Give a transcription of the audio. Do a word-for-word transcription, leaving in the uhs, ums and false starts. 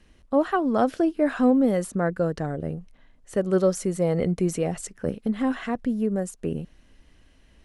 "Oh, how lovely your home is, Margot, darling," said little Suzanne enthusiastically, "and how happy you must be."